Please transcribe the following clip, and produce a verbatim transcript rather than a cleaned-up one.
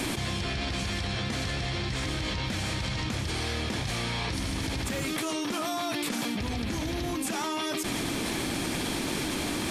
Take a look, the wounds are